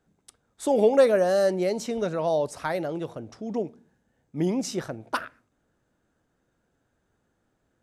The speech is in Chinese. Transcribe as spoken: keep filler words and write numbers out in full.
宋弘这个人年轻的时候才能就很出众，名气很大。